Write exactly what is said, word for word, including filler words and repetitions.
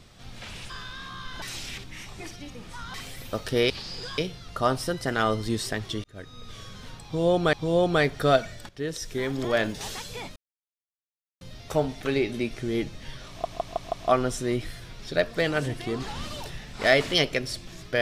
Okay, constant, and I'll use Sanctuary card. Oh my, oh my god, this game went completely great. Honestly, should I play another game? Yeah, I think I can spare